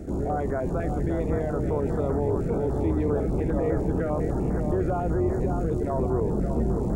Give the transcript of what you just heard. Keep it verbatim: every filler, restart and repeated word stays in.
All right, guys, thanks for being here, and of course, uh, we'll, we'll see you in, in the days to come. Here's Ozzy, it's breaking all the rules.